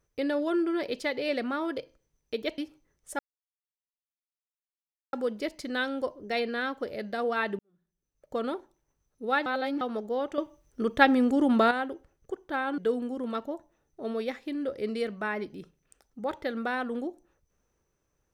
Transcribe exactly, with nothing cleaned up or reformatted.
ina wonduno e caɗeele mawɗe e ƴetti sabo jettinango gaynaako e dawaade mum kono walan mo goto ndu tami nguru mbaalu kuttano dow nguru makko omo yahindo e nder baali ɗi bortel mbaalu ngu